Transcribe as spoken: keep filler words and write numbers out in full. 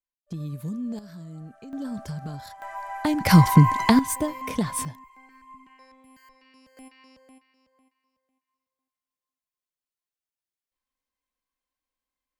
Die Wunderhallen in Lauterbach. Einkaufen erster Klasse.